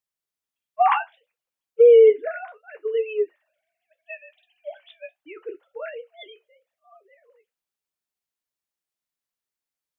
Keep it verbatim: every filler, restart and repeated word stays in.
What? Please, I believe you can play anything on there.